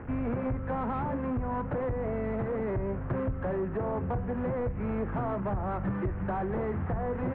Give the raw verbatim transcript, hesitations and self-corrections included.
कहानियों पे कल जो बदलेगी हवा इस साले शहर